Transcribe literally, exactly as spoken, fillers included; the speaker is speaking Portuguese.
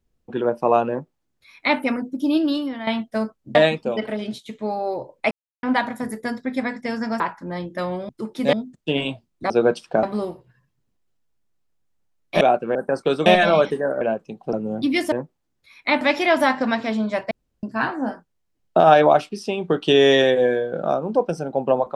que ele vai falar, né? É, porque é muito pequenininho, né? Então dá É, pra fazer então. pra gente, tipo. É que não dá pra fazer tanto porque vai ter os negócios, né? Então, o que É, dá sim. Fazer o pra gratificado. Blue. É, gato, vai ter as coisas. É, não, vai ter que. É verdade, tem que falar, né? E viu? só- É, tu vai querer usar a cama que a gente já tem em casa? Ah, eu acho que sim, porque. Ah, não tô pensando em comprar uma